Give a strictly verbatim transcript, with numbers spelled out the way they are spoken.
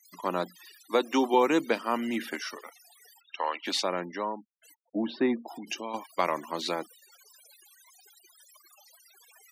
کند و دوباره به هم می‌فشرد تا آنکه سرانجام بوسه کوتاه بر آنها زد.